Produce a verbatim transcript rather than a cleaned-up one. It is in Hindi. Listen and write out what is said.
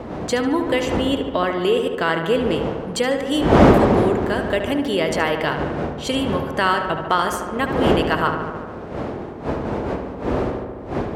जम्मू कश्मीर और लेह कारगिल में जल्द ही वक्फ बोर्ड का गठन किया जाएगा, श्री मुख्तार अब्बास नकवी ने कहा।